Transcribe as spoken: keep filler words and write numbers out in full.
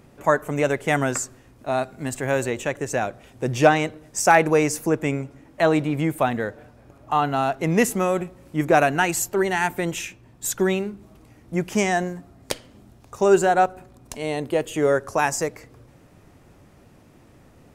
Apart from the other cameras, uh, Mister Jose, check this out. The giant sideways flipping L E D viewfinder. On, uh, in this mode, you've got a nice three and a half inch screen. You can close that up and get your classic